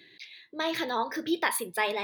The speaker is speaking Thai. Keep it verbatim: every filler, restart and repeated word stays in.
ไม่ค่ะน้องคือพี่ตัดสินใจแล้ว